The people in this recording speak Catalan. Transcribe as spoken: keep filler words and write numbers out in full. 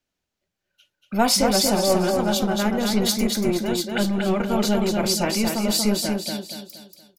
Va ser la segona de les medalles instituïdes en honor dels aniversaris de les ciutats.